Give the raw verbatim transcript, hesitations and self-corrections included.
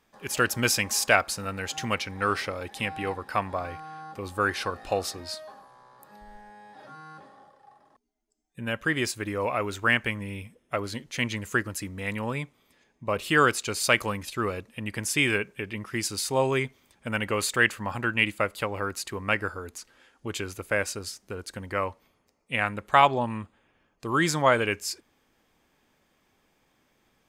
it starts missing steps, and then there's too much inertia. It can't be overcome by those very short pulses. In that previous video, I was ramping the, I was changing the frequency manually, but here it's just cycling through it, and you can see that it increases slowly, and then it goes straight from one hundred eighty-five kilohertz to a megahertz, which is the fastest that it's going to go. And the problem, the reason why that it's